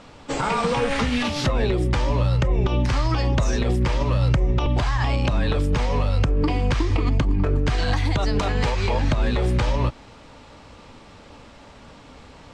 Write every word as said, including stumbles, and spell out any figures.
I love Poland. Poland. I love Poland. Why? I love Poland. I don't believe you. I love Poland.